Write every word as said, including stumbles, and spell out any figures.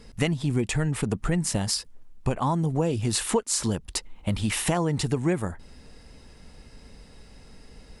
Then he returned for the princess, but on the way his foot slipped, and he fell into the river.